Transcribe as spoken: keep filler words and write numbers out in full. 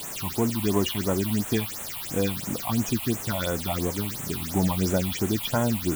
چاپل بوده باشه و بدونید که آنچه که در واقع گمان زنی شده چند